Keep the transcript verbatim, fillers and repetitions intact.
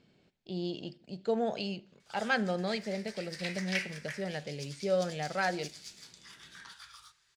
Y, y, y cómo, y armando, ¿no? Diferente con los diferentes medios de comunicación, la televisión, la radio,